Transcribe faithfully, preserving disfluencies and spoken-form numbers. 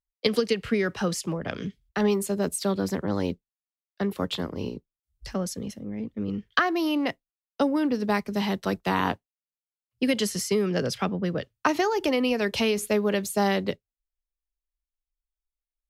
inflicted pre or post-mortem. I mean, so that still doesn't really, unfortunately, tell us anything, right? I mean, I mean, a wound to the back of the head like that, you could just assume that that's probably what... I feel like in any other case, they would have said,